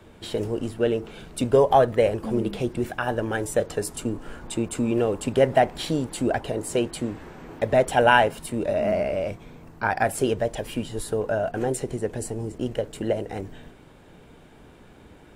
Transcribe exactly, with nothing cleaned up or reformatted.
who is willing to go out there and communicate with other mindsetters to to to you know to get that key to, I can say, to a better life, to uh, I, I'd say a better future. So uh, a mindset is a person who's eager to learn and